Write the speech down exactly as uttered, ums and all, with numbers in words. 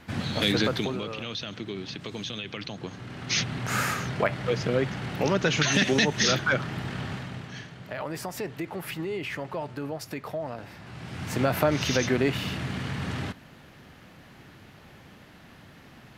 Alors, exactement. Bah, de... Puis là, c'est un peu, c'est pas comme si on n'avait pas le temps, quoi. Ouais. Ouais, c'est vrai. Bon, moi, t'as choisi le bon moment pour la faire. Eh, on est censé être déconfiné et je suis encore devant cet écran là. C'est ma femme qui va gueuler.